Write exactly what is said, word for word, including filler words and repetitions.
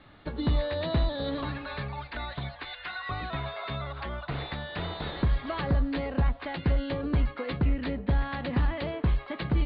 वाल मेरा शक्ल में कोई किरदार है, सच्ची